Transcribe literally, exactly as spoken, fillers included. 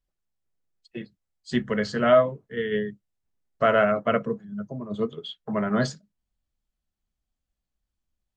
Sí, sí, por ese lado, eh, para, para profesionales como nosotros, como la nuestra.